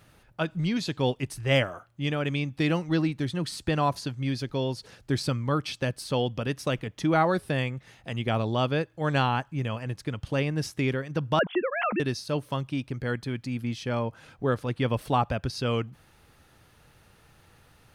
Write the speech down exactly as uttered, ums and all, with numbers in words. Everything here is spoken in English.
a musical, it's there. You know what I mean? They don't really, there's no spin-offs of musicals. There's some merch that's sold, but it's like a two hour thing and you got to love it or not, you know, and it's going to play in this theater, and the budget around it is so funky compared to a T V show where if like you have a flop episode,